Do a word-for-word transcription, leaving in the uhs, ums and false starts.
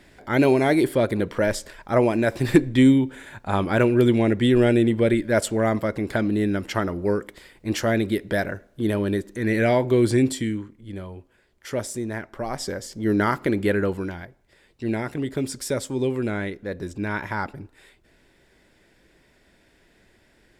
I know when I get fucking depressed, I don't want nothing to do. Um, I don't really want to be around anybody. That's where I'm fucking coming in and I'm trying to work and trying to get better, you know, and it, and it all goes into, you know, trusting that process. You're not going to get it overnight. You're not going to become successful overnight. That does not happen.